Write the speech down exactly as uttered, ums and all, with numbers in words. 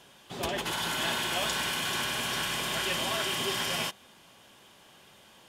Side, just match it up. I get a lot of these